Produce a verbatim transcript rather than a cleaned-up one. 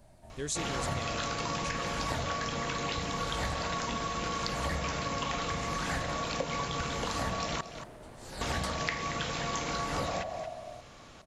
Their signals can't.